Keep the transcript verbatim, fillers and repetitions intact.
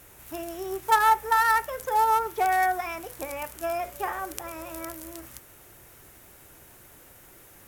He fought like a soldier and he kept his command.